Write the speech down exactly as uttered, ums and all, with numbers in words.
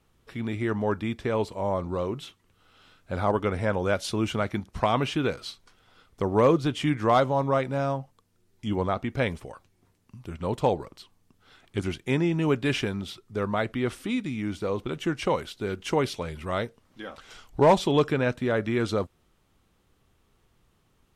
Looking to hear more details on roads and how we're going to handle that solution, I can promise you this. The roads that you drive on right now, you will not be paying for. There's no toll roads. If there's any new additions, there might be a fee to use those, but it's your choice, the choice lanes, right? Yeah. We're also looking at the ideas of